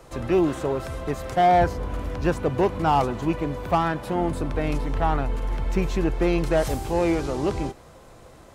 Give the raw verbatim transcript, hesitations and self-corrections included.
to do. So it's, it's past just the book knowledge. We can fine tune some things and kind of teach you the things that employers are looking for.